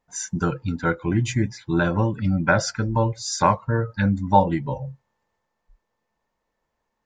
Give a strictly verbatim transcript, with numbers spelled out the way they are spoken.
the intercollegiate level in basketball, soccer, and volleyball.